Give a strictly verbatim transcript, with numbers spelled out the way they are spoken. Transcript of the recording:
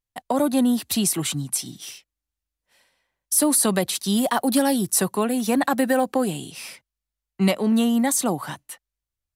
o rodinných příslušnících. Jsou sobečtí a udělají cokoliv, jen aby bylo po jejich. Neumějí naslouchat.